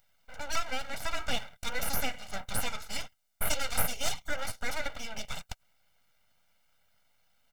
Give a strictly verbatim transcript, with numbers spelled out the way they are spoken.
Igualment, no s'entén que no se sàpiga el que s'ha de fer, sinó decidir com es posa la prioritat.